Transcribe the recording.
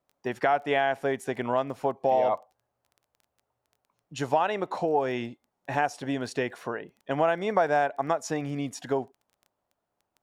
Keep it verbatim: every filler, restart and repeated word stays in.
They've got the athletes. They can run the football. Yep. Giovanni McCoy has to be mistake-free. And what I mean by that, I'm not saying he needs to go